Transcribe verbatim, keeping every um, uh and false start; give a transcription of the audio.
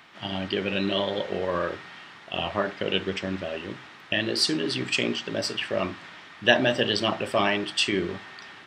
uh, give it a null or a hard-coded return value. And as soon as you've changed the message from that method is not defined to